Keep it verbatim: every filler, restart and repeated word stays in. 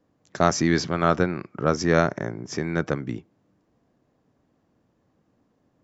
Kasi Viswanathan, Razia, and Sinnathambi.